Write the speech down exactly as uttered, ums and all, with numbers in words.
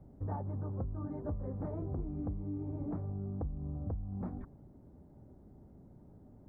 Cidade do futuro e do presente.